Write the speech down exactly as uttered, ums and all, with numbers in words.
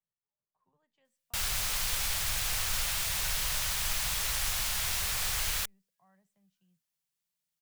Coolidge's artisan cheese